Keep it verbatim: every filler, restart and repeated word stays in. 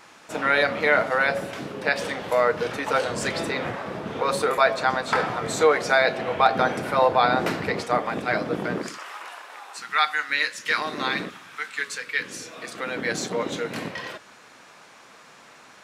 I'm here at Jerez testing for the two thousand sixteen World Superbike Championship. I'm so excited to go back down to Phillip Island to kickstart my title defence. So grab your mates, get online, book your tickets, it's going to be a scorcher.